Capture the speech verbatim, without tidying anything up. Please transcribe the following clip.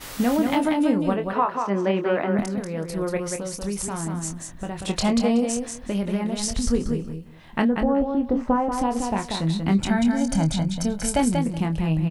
No one ever knew what it cost in labor and material to erase those three signs, but after ten days, they had vanished completely, and the boy heaved a sigh of satisfaction and turned his attention to extending the campaign.